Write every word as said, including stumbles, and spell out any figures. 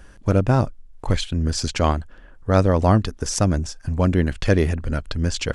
"What about?" questioned Missus John, rather alarmed at this summons, and wondering if Teddy had been up to mischief.